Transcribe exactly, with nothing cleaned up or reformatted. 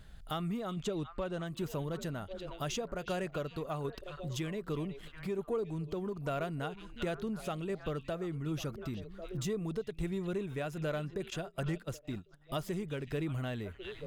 आम्ही आमच्या उत्पादनांची संरचना अशा प्रकारे करतो आहोत जेणेकरून किरकोळ गुंतवणूकदारांना त्यातून चांगले परतावे मिळू शकतील, जे मुदत ठेवीवरील व्याजदरांपेक्षा अधिक असतील, असेही गडकरी म्हणाले.